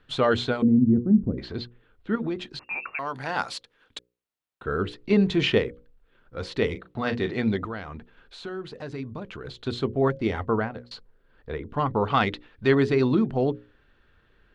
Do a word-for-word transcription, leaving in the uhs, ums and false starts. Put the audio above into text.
are sewn in different places through which are passed. Curves into shape. A stake planted in the ground serves as a buttress to support the apparatus. At a proper height, there is a loophole